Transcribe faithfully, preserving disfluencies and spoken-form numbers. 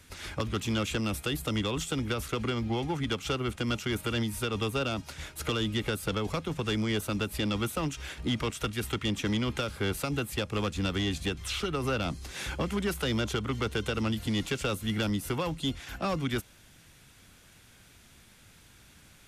Od godziny osiemnastej Stomil Olsztyn gra z Chrobrym Głogów i do przerwy w tym meczu jest remis zero do zera. Z kolei G K S C Bełchatów podejmuje Sandecję Nowy Sącz i po czterdziestu pięciu minutach Sandecja prowadzi na wyjeździe trzy do zera. O dwudziestej mecze Brukbet Termaliki Nieciecza z Wigrami Suwałki, a o dwudziestej